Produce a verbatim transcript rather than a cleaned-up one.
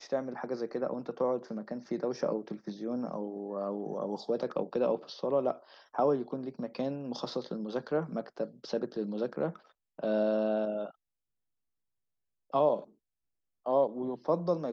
مش تعمل حاجة زي كده، او انت تقعد في مكان فيه دوشة او تلفزيون او او او اخواتك او كده او في الصالة. لا، حاول يكون ليك مكان مخصص للمذاكرة، مكتب ثابت للمذاكرة. اه. اه. آه، ويفضل ما